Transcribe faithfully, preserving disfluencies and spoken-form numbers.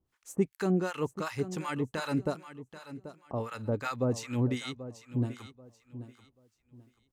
ಸಿಕ್ಕಂಗ ರೊಕ್ಕ ಹೆಚ್ಚು ಮಾಡಿಟ್ಟಾರಂತ. ಅವರ ದಗಾಬಾಜಿ ನೋಡಿ ನಂಗೆ